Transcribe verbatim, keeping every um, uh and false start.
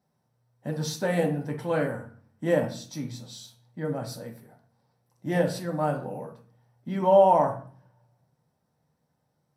and to stand and declare, yes, Jesus, you're my Savior. Yes, you're my Lord. You are